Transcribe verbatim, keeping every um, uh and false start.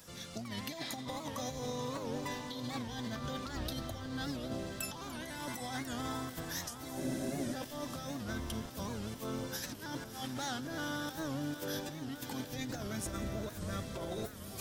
umegeuka bongo, ina maana ndo takikwa nayo. Aya bwana, una boga unatupa na pambana, ili kutenga wenzangu wanapao.